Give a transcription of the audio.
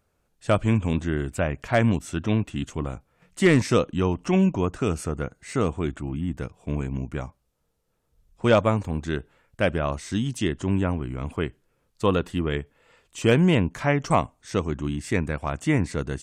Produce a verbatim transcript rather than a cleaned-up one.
小平同志在开幕词中提出了建设有中国特色的社会主义的宏伟目标。胡耀邦同志代表十一届中央委员会做了题为全面开创社会主义现代化建设的